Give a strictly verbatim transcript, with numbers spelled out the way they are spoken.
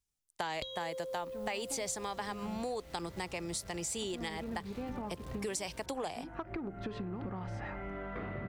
Tai, tai, tota, tai itse asiassa mä oon vähän muuttanut näkemystäni siinä, että et kyllä se ehkä tulee.